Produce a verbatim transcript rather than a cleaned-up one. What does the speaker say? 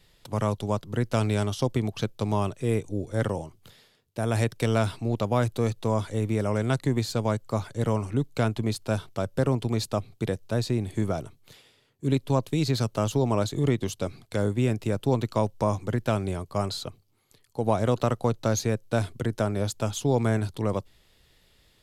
varautuvat Britannian sopimuksettomaan E U-eroon. Tällä hetkellä muuta vaihtoehtoa ei vielä ole näkyvissä, vaikka eron lykkääntymistä tai peruntumista pidettäisiin hyvänä. Yli tuhatviisisataa suomalaisyritystä käy vienti- ja tuontikauppaa Britannian kanssa. Kova ero tarkoittaisi, että Britanniasta Suomeen tulevat